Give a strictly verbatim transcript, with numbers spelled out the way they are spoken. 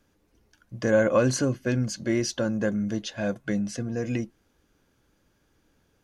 There are also films based on them which have been similarly